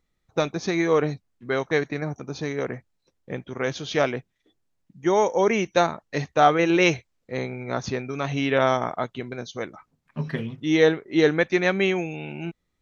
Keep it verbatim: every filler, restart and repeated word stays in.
bastantes seguidores, veo que tienes bastantes seguidores en tus redes sociales. Yo ahorita está Belé en, haciendo una gira aquí en Venezuela. Ok. Y él, y él me tiene a mí un,